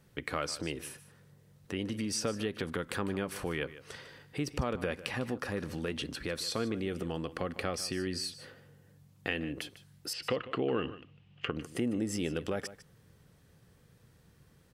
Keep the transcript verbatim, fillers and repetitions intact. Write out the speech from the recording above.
Mackay Smith. The interview subject I've got coming up for you. He's part of our cavalcade of legends. We have so many of them on the podcast series. And Scott Gorham from Thin Lizzy and the Black...